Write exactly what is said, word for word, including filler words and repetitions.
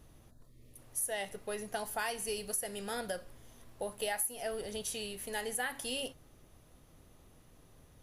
Certo, pois então faz e aí você me manda, porque assim a gente finalizar aqui.